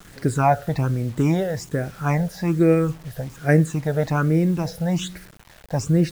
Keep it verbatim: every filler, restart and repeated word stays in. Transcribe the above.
gesagt, Vitamin D ist der einzige, ist das einzige Vitamin, das nicht, das nicht